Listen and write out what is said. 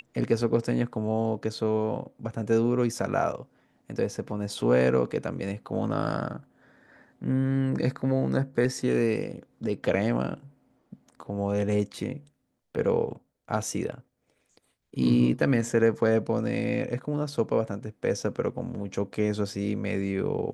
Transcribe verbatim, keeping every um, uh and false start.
El queso costeño es como queso bastante duro y salado. Entonces se pone suero, que también es como una, mm, es como una especie de, de crema, como de leche, pero ácida. Y Ujú. también se le puede poner, es como una sopa bastante espesa, pero con mucho queso así medio